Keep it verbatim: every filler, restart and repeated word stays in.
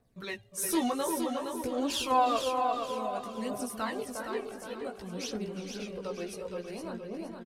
Сумно, сумно, тому що один з останніх, тому що він дуже подобається його людина.